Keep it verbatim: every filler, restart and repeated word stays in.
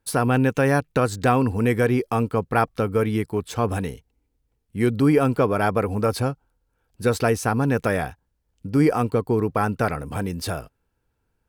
सामान्यतया टचडाउन हुने गरी अङ्क प्राप्त गरिएको छ भने, यो दुई अङ्क बराबर हुँदछ, जसलाई सामान्यतया दुई अङ्कको रूपान्तरण भनिन्छ।